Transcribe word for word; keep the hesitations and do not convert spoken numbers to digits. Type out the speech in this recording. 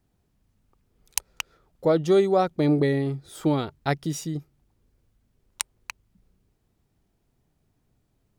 Kwa joi wa kpengbe sua akisi.